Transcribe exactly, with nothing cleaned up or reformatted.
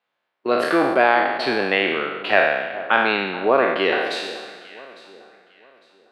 Let's go back to the neighbor, Kevin. I mean, what a gift.